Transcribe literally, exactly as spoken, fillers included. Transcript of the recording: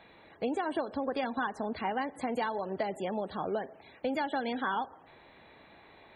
林教授通过电话从台湾参加我们的节目讨论。林教授您好。